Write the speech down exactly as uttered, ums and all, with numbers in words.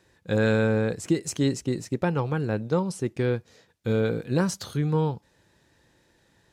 Euh, ce qui est, ce qui est, ce qui est, ce qui est pas normal là-dedans, c'est que euh, l'instrument